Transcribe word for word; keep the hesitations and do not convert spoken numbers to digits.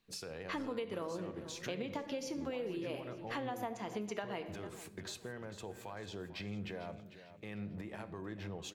한국에 들어온 에밀타케 신부에 의해 한라산 자생지가 발견.